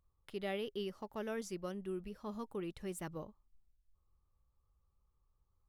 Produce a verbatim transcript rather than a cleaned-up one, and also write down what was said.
চকিদাৰে এইসকলৰ জীৱন দুৰ্বিষহ কৰি থৈ যাব।